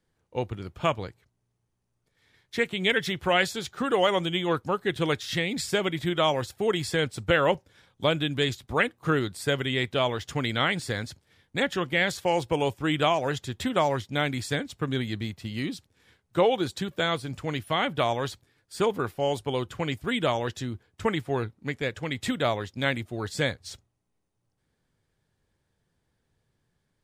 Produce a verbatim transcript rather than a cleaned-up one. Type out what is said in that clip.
open to the public. Checking energy prices, crude oil on the New York Mercantile Exchange, seventy-two dollars and forty cents a barrel. London-based Brent crude, seventy-eight dollars and twenty-nine cents. Natural gas falls below three dollars to two dollars and ninety cents per million B T Us. Gold is two thousand twenty-five dollars. Silver falls below twenty-three dollars to twenty-four, make that twenty-two dollars and ninety-four cents.